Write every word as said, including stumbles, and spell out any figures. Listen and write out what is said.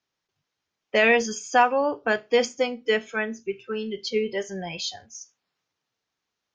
There is a subtle but distinct difference between the two designations.